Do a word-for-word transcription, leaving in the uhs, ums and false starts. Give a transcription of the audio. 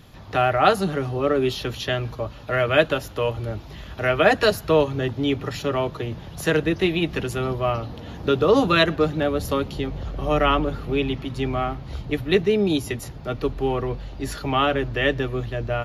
Тарас Григорович Шевченко реве та стогне. Реве та стогне Дніпро широкий, сердитий вітер завива. Додолу верби гне високі, горами хвилі підійма. І в блідий місяць на ту пору із хмари де-де вигляда.